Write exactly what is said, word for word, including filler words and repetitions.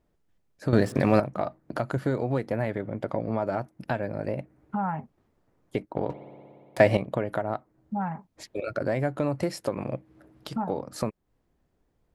そうですね。もうなんか、楽譜覚えてない部分とかもまだああるので、はい。結構大変これから。はい。しかもなんか大学のテストも結はい。構その